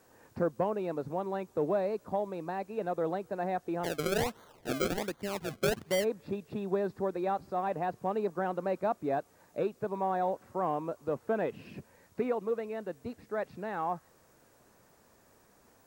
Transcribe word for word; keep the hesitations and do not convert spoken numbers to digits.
Turbonium is one length away. Call Me Maggie, another length and a half behind her. And the one that counts as fifth, Babe. Chi Chi Whiz toward the outside, has plenty of ground to make up yet. Eighth of a mile from the finish. Field moving into deep stretch now.